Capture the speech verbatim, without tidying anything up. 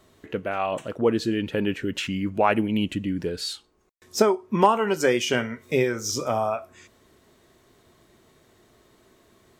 about? Like, what is it intended to achieve? Why do we need to do this? So modernization is uh,